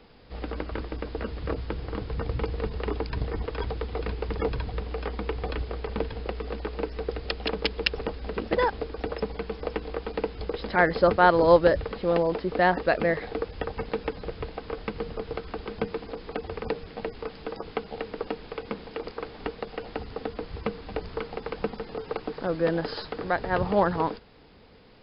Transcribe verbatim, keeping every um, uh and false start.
Keep it up. She tired herself out a little bit. She went a little too fast back there. Oh goodness, we're about to have a horn honk.